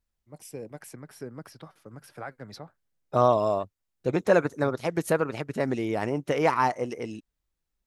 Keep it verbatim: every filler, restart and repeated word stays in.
ماكس ماكس ماكس ماكس تحفه، ماكس في العجمي صح. اه اه. طب انت لما بت- لما بتحب تسافر بتحب تعمل ايه؟ يعني انت ايه ع... ال... ال...